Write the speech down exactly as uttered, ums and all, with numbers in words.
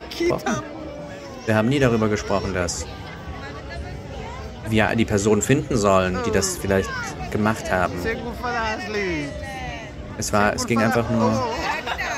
Wir haben nie darüber gesprochen, dass wir die Personen finden sollen, die das vielleicht gemacht haben. Es war, es ging einfach nur